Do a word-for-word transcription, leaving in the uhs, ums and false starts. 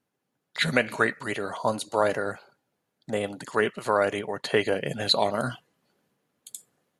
German grape breeder Hans Breiter named the grape variety Ortega in his honor.